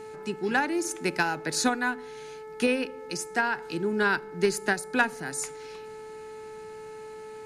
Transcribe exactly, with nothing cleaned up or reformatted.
particulares de cada persona que está en una de estas plazas.